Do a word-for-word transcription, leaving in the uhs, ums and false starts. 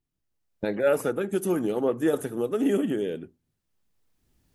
Yani Galatasaray'dan kötü oynuyor ama diğer takımlardan iyi oynuyor yani.